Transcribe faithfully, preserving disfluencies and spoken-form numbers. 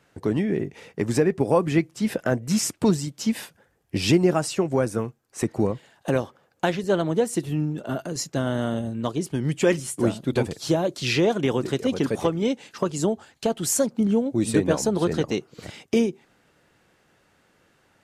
connu, et, et vous avez pour objectif un dispositif génération voisin. C'est quoi ? Alors, A G Désarmement Mondial, c'est, une, un, c'est un organisme mutualiste, oui, tout à donc, fait. Qui, a, qui gère les retraités, les retraités, qui est le premier. Je crois qu'ils ont quatre ou cinq millions oui, de énorme, personnes retraitées. Et